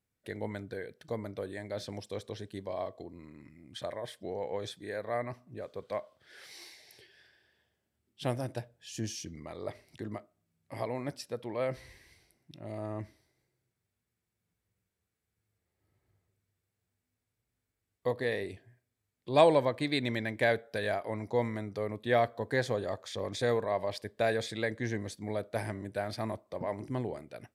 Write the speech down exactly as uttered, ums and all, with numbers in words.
kommentoijien kanssa. Musta olisi tosi kivaa, kun Sarasvuo olisi vieraana ja tota, sanotaan, että syssymmällä. Kyllä mä haluan, että sitä tulee. Ää... Okei. Laulava Kivi-niminen käyttäjä on kommentoinut Jaakko Keso-jaksoon seuraavasti. Tämä ei ole silleen kysymys, että mulla ei tähän mitään sanottavaa, mutta mä luen tämän.